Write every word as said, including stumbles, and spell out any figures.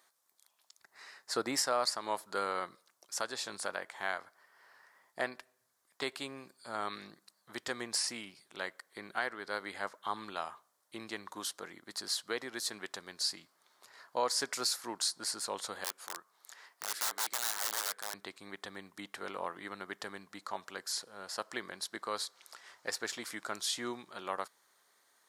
So these are some of the suggestions that I have. And taking um, vitamin C, like in Ayurveda we have amla, Indian gooseberry, which is very rich in vitamin C. Or citrus fruits, this is also helpful. If you're vegan, I highly recommend taking vitamin B twelve or even a vitamin B complex uh, supplements, because especially if you consume a lot of